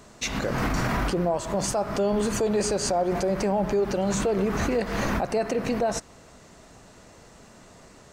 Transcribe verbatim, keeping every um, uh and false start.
que nós constatamos e foi necessário então interromper o trânsito ali, porque até a trepidação